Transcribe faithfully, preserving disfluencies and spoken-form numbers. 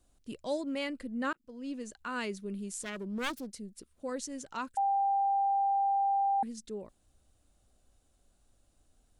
The old man could not believe his eyes when he saw the multitudes of horses, oxen, at his door.